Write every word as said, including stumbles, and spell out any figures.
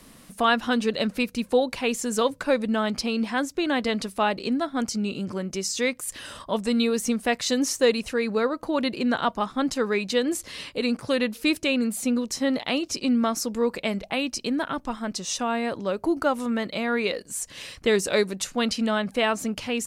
five hundred fifty-four cases of COVID nineteen has been identified in the Hunter New England districts. Of the newest infections, thirty-three were recorded in the Upper Hunter regions. It included fifteen in Singleton, eight in Muswellbrook and eight in the Upper Hunter Shire local government areas. There is over twenty-nine thousand cases